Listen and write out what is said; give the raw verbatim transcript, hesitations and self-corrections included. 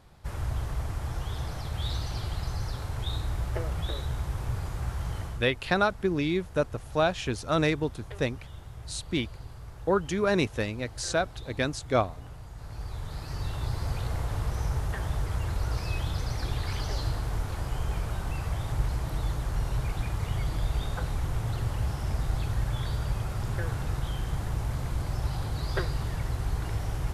They cannot believe that the flesh is unable to think, speak, or do anything except against God.